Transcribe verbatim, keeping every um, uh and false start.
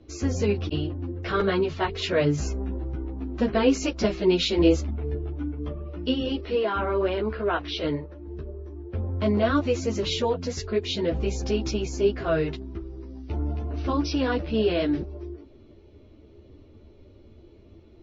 Suzuki car manufacturers. The basic definition is EEPROM corruption. And now this is a short description of this D T C code. Faulty I P M.